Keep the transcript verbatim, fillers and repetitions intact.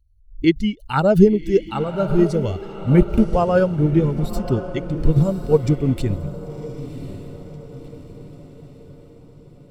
এটি আরাভেনুতে আলাদা হয়ে যাওয়া মেট্টুপালায়ম রোডে অবস্থিত একটি প্রধান পর্যটন কেন্দ্র।